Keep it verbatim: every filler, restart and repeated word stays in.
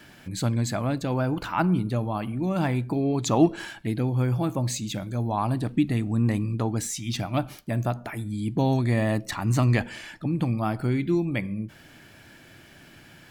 騰訊嘅時候咧，就係好坦然就話，如果係過早嚟到去開放市場嘅話咧，就必定會令到個市場咧引發第二波嘅產生嘅。咁同埋佢都明